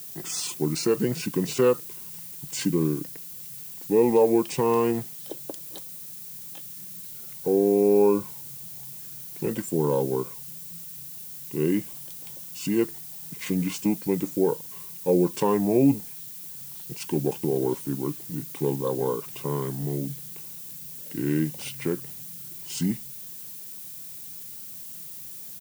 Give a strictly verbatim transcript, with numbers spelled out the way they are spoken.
for the settings you can set. It's either twelve hour time or twenty-four hour. Okay, see it? It changes to twenty-four hour time mode. Let's go back to our favorite, the twelve hour time mode. Okay, let's check. See?